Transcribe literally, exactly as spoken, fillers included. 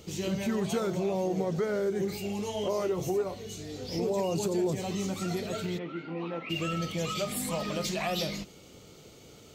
الكيوتات اللهم بارك. ها خويا ما شاء الله. راه ديما كندير اثمنه جد هنا كيبان لي ما كاينش لا في السوق لا في العالم.